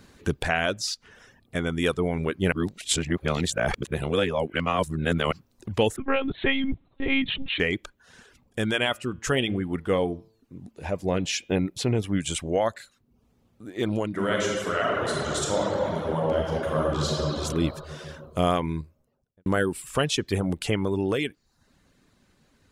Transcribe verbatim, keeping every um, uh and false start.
the pads, and then the other one with, you know, so you know, staff, but then we all them out, and then they were both around the same age and shape. And then after training, we would go have lunch, and sometimes we would just walk in one direction for hours and just talk, and then walk back to the car and just, and just leave. Um, my friendship to him came a little late.